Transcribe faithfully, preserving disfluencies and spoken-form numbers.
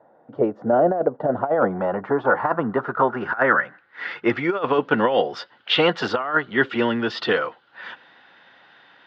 indicates nine out of ten hiring managers are having difficulty hiring. If you have open roles, chances are you're feeling this too.